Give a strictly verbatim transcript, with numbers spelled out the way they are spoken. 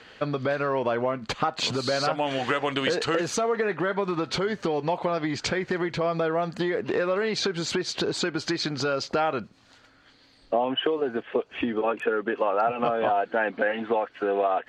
on the banner, or they won't touch the banner. Someone will grab onto his is, tooth. Is someone going to grab onto the tooth or knock one of his teeth every time they run through? Are there any superstitions uh, started? Oh, I'm sure there's a few blokes that are a bit like that. I know uh, Dane Beans likes to uh,